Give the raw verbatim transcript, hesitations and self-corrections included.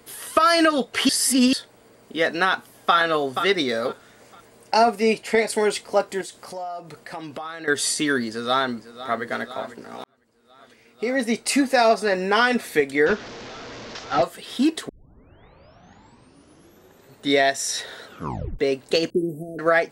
final piece, yet not final video, of the Transformers Collectors Club Combiner series, as I'm probably going to call it now. Here is the two thousand nine figure of Heatwave. Yes, big gaping head right